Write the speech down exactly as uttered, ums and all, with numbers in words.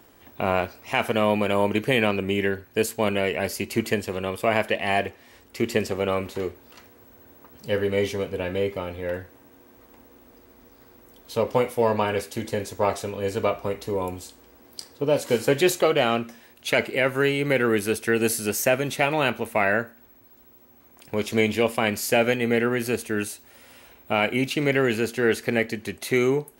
uh, half an ohm, an ohm, depending on the meter. This one I, I see two tenths of an ohm, so I have to add two tenths of an ohm to every measurement that I make on here. So zero point four minus two tenths approximately is about zero point two ohms. So that's good. So just go down, check every emitter resistor. This is a seven channel amplifier, which means you'll find seven emitter resistors. Uh, each emitter resistor is connected to two